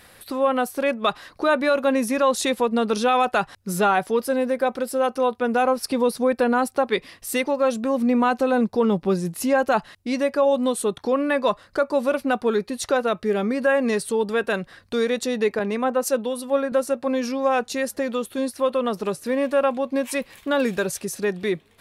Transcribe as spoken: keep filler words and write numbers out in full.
на средба која би организирал шефот на државата. Заев оцени дека председателот Пендаровски во своите настапи секогаш бил внимателен кон опозицијата и дека односот кон него како врв на политичката пирамида е несоодветен. Тој рече и дека нема да се дозволи да се понижуваат честа и достоинството на здравствените работници на лидерски средби.